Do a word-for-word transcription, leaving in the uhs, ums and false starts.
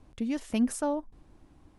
Do you think so?